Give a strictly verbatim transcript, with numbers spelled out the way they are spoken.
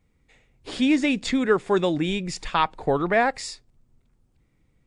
He's a tutor for the league's top quarterbacks.